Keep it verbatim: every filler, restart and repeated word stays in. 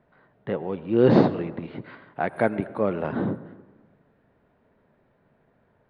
That was years already. I can't recall lah.